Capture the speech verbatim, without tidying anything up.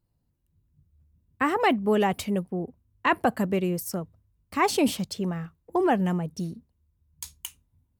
Ahmad Bola Tinubu, Abba Kabir Yusuf, Kashim Shettima Umar Namadi.